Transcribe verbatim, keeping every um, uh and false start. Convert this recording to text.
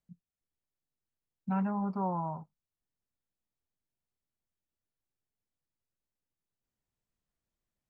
なるほど。